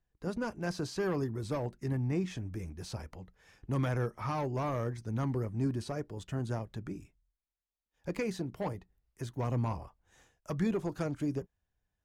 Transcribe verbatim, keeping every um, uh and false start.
does not necessarily result in a nation being discipled, no matter how large the number of new disciples turns out to be. A case in point is Guatemala, a beautiful country that